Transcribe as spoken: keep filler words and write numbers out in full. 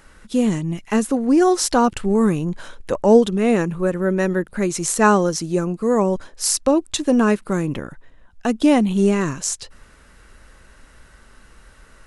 Again, as the wheel stopped whirring, the old man who had remembered Crazy Sal as a young girl spoke to the knife grinder. Again he asked,